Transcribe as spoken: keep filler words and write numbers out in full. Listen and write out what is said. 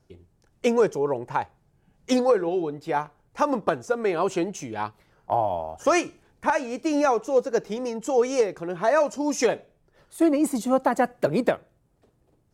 因为卓荣泰，因为罗文嘉，他们本身没有要选举啊，哦，所以他一定要做这个提名作业，可能还要初选。所以你的意思就是说，大家等一等。